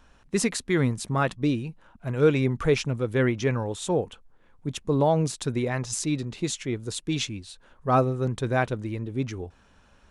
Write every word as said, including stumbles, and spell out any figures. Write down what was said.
This experience might be an early impression of a very general sort, which belongs to the antecedent history of the species rather than to that of the individual.